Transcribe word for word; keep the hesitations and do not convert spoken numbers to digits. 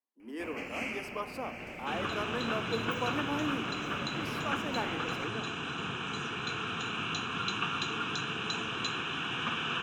मेरो त यस वर्ष आयकर नै नतिर्नु पर्ने भयो नि। विश्वासै लागेको छैन।